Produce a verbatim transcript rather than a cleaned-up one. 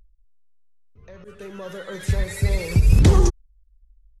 Everything Mother Earth transcends.